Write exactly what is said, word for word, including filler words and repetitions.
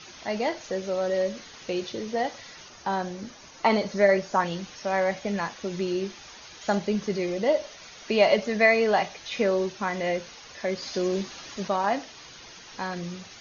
I guess. There's a lot of beaches there. Um, and it's very sunny, so I reckon that could be something to do with it. But yeah, it's a very like chill kind of coastal vibe. Um,